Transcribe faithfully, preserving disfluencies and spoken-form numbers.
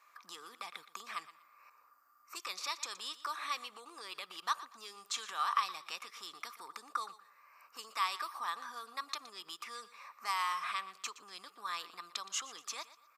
giữ đã được tiến hành. Phía cảnh sát cho biết có hai mươi bốn người đã bị bắt nhưng chưa rõ ai là kẻ thực hiện các vụ tấn công. Hiện tại có khoảng hơn năm trăm người bị thương và hàng chục người nước ngoài nằm trong số người chết.